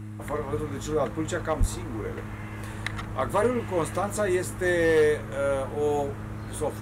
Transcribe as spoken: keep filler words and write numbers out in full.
Acvarelul de celălalt Tulcea cam singurele. Acvarelul Constanța este uh, o